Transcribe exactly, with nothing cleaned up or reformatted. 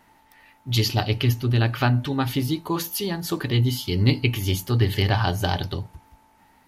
Ĝis la ekesto de la kvantuma fiziko scienco kredis je ne-ekzisto de vera hazardo.